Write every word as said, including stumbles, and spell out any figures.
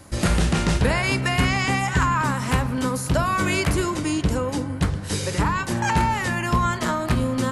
Baby, I have no story to be told, but I've heard one on you now.